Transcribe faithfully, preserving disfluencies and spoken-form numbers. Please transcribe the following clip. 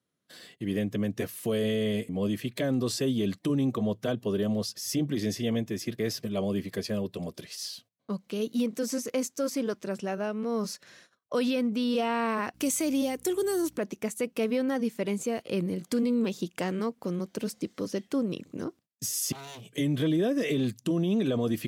Evidentemente fue modificándose y el tuning como tal podríamos simple y sencillamente decir que es la modificación automotriz. Ok, y entonces esto si lo trasladamos hoy en día, ¿qué sería? Tú alguna vez nos platicaste que había una diferencia en el tuning mexicano con otros tipos de tuning, ¿no? Sí, en realidad el tuning, la modificación